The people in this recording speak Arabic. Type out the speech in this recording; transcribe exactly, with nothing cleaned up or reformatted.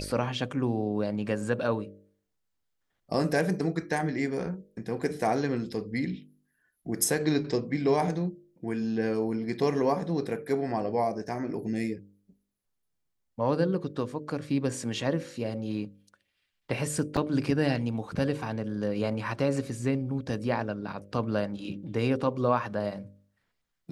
الصراحة شكله يعني جذاب قوي. اه انت عارف انت ممكن تعمل ايه بقى؟ انت ممكن تتعلم التطبيل وتسجل التطبيل لوحده وال... والجيتار لوحده وتركبهم على بعض تعمل اغنية. ما هو ده اللي كنت بفكر فيه، بس مش عارف يعني. تحس الطبل كده يعني مختلف عن ال... يعني هتعزف ازاي النوتة دي على ال- على الطبلة، يعني ده هي طبلة واحدة يعني.